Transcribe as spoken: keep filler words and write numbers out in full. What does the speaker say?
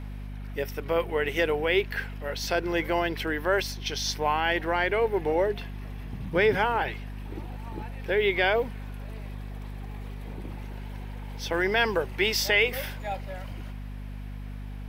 If the boat were to hit a wake or suddenly go into reverse, just slide right overboard. Wave high. There you go. So remember, be safe.